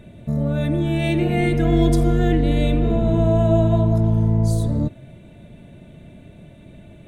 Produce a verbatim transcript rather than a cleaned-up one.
Premier-né d'entre les morts.